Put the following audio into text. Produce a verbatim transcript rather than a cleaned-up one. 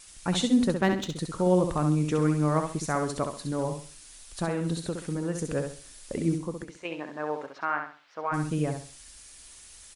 I shouldn't have ventured to call upon you during your office hours, Doctor Noor, but I understood from Elizabeth that you could be seen at no other time, so I'm here.